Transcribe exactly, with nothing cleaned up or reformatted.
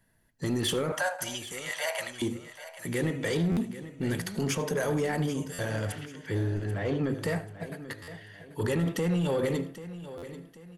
لان الشغلانه بتاعتي هي ليها جانبين. جانب علمي انك تكون شاطر قوي يعني آه، في العلم بتاعك، وجانب تاني هو جانب